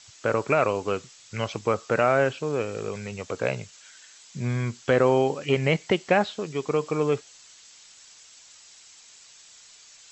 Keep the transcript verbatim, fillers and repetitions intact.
Pero claro, que no se puede esperar eso de, de un niño pequeño. Mm, pero en este caso yo creo que lo de